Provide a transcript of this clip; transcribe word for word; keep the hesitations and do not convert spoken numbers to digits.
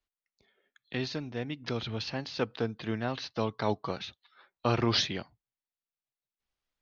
És endèmic dels vessants septentrionals del Caucas, a Rússia.